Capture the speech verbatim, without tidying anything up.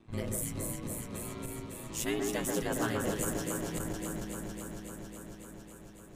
Schön, dass du dabei bist.